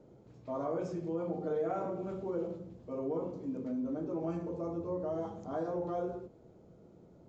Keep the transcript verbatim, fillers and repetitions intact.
para ver si podemos crear alguna escuela, pero bueno, independientemente, lo más importante de todo, que haya, haya local